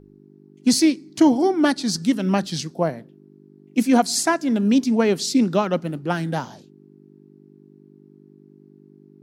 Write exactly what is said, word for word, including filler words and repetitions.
You see, to whom much is given, much is required. If you have sat in a meeting where you've seen God open a blind eye,